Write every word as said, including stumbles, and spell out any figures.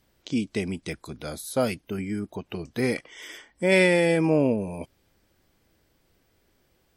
聞いてみてください。ということで、えー、もう、